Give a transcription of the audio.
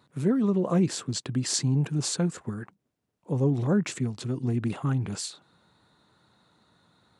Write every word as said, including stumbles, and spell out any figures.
Very little ice was to be seen to the southward, although large fields of it lay behind us.